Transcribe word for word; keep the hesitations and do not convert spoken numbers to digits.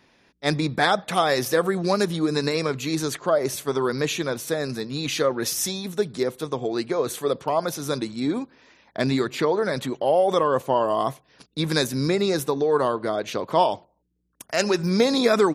And be baptized, every one of you, in the name of Jesus Christ for the remission of sins, and ye shall receive the gift of the Holy Ghost. For the promise is unto you and to your children and to all that are afar off, even as many as the Lord our God shall call. And with many other